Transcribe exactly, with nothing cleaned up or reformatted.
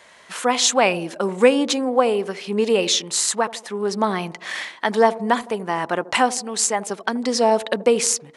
A fresh wave, a raging wave of humiliation swept through his mind and left nothing there but a personal sense of undeserved abasement.